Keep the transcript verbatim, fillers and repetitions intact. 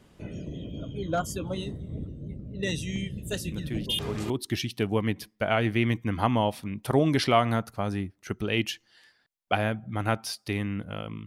Natürlich die Cody Rhodes Geschichte, wo er mit, bei A E W mit einem Hammer auf den Thron geschlagen hat, quasi Triple H. Man hat den ähm,